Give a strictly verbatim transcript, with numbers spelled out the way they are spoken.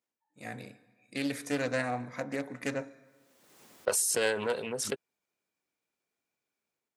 يعني إيه الافترا ده يا عم، حد ياكل كده؟ بس الن الناس